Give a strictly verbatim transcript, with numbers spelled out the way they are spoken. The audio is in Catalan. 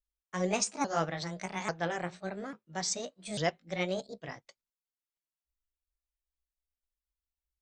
El mestre d'obres encarregat de la reforma va ser Josep Graner i Prat.